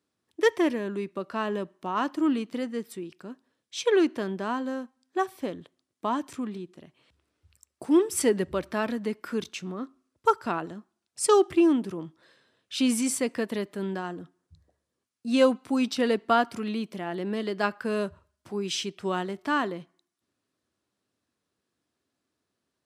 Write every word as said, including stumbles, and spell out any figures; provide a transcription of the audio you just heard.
Dă tărălui pe cală patru litre de țuică și lui Tândală la fel, patru litre. Cum se depărtară de cârciumă, Păcală se opri în drum și zise către Tândală: Eu pui cele patru litre ale mele dacă pui și tu ale tale.